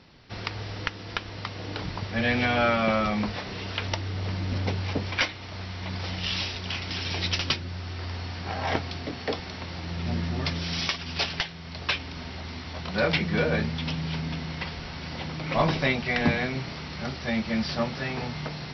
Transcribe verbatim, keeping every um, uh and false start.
And then um, twenty-four. That'd be good. I'm thinking, I'm thinking something.